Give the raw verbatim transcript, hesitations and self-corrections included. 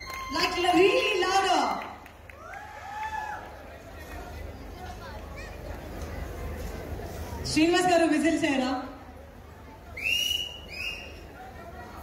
Like really louder. Srinivas garu whistle cheyara.